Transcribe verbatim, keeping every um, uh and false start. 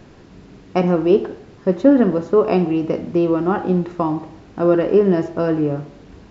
at her wake her children were so angry that they were not informed about her illness earlier